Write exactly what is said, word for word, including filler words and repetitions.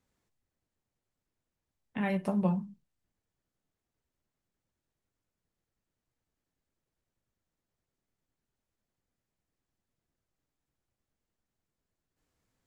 Ai, é tão bom.